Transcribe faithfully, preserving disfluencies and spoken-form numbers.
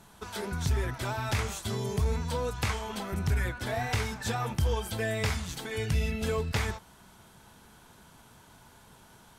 Încerca, nu știu încotro mă întreb. Pe aici am fost, de aici venim, eu cred.